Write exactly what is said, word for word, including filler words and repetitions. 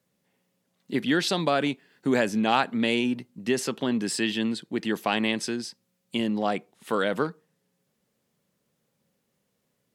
If you're somebody who has not made disciplined decisions with your finances in like forever,